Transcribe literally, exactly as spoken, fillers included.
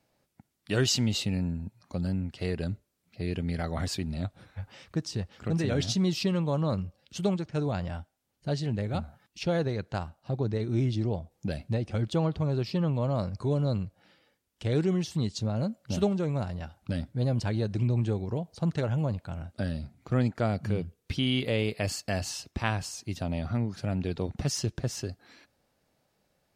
열심히 쉬는 거는 게으름, 게으름이라고 할 수 있네요. 그치. 그런데 열심히 쉬는 거는 수동적 태도가 아니야. 사실 내가 음. 쉬어야 되겠다 하고 내 의지로 네. 내 결정을 통해서 쉬는 거는 그거는 게으름일 수는 있지만은 네. 수동적인 건 아니야. 네. 왜냐하면 자기가 능동적으로 선택을 한 거니까는. 네. 그러니까 그 음. P A S S, pass 이잖아요. 한국 사람들도 패스, 패스.